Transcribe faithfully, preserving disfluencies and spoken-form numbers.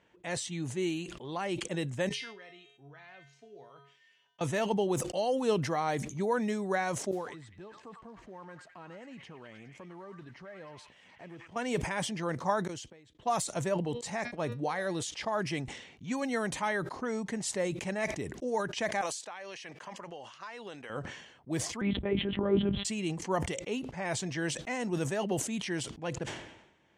S U V like an adventure-ready RAV four. Available with all-wheel drive, your new RAV four is built for performance on any terrain, from the road to the trails, and with plenty of passenger and cargo space, plus available tech like wireless charging, you and your entire crew can stay connected. Or check out a stylish and comfortable Highlander with three spacious rows of seating for up to eight passengers, and with available features like the